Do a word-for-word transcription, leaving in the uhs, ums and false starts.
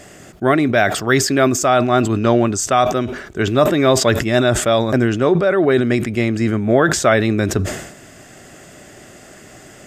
Running backs racing down the sidelines with no one to stop them. There's nothing else like the N F L, and there's no better way to make the games even more exciting than to